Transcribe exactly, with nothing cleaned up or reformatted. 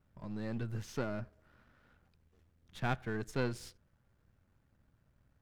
on the end of this uh, chapter. It says,